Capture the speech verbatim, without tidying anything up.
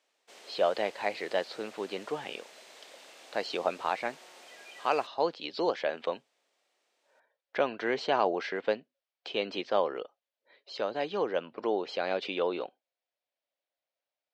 小戴开始在村附近转悠。他喜欢爬山，爬了好几座山峰。正值下午时分，天气燥热，小戴又忍不住想要去游泳。